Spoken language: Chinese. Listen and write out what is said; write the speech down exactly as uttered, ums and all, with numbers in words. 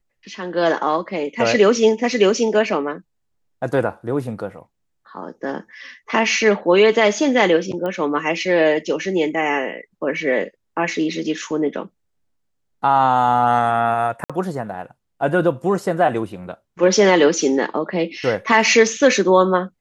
是唱歌的。OK， 他是流行，他是流行歌手吗？哎，对的，流行歌手。好的，他是活跃在现在流行歌手吗？还是九十年代或者是二十一世纪初那种？啊，他不是现在的啊，这这不是现在流行的，不是现在流行的。OK，对，他是四十多吗？